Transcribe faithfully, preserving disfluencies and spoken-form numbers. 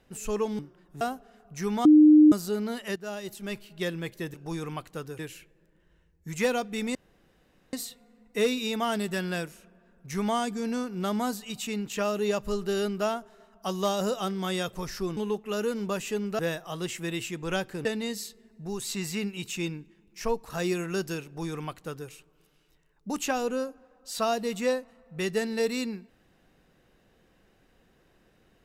sorumluluğuna cuma namazını eda etmek gelmektedir, buyurmaktadır. Yüce Rabbimiz, ey iman edenler, cuma günü namaz için çağrı yapıldığında Allah'ı anmaya koşun. Sorumlulukların başında ve alışverişi bırakın. Bu sizin için çok hayırlıdır buyurmaktadır. Bu çağrı sadece bedenlerin